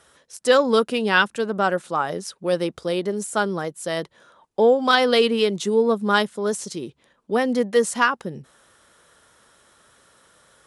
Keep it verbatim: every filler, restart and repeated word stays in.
Still looking after the butterflies, where they played in the sunlight, said, "O my lady and jewel of my felicity, when did this happen?"